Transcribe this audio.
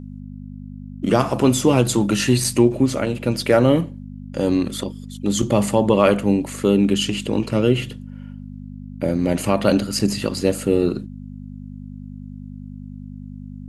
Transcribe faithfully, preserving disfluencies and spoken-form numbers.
Ja, ab und zu halt so Geschichtsdokus eigentlich ganz gerne. Ähm, ist auch eine super Vorbereitung für einen Geschichteunterricht. Ähm, mein Vater interessiert sich auch sehr für